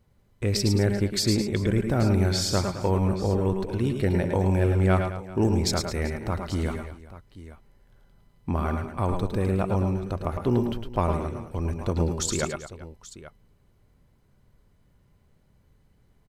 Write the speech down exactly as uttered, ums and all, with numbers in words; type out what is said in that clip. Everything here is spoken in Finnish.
Esimerkiksi Britanniassa on ollut liikenneongelmia lumisateen takia. Maan autoteillä on tapahtunut paljon onnettomuuksia.